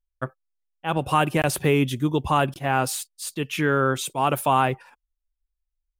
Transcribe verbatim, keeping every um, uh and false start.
Apple Podcast page, Google Podcasts, Stitcher, Spotify.